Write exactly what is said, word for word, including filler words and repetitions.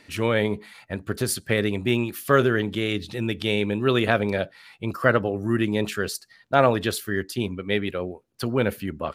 enjoying and participating and being further engaged in the game and really having an incredible rooting interest, not only just for your team, but maybe to, to win a few bucks.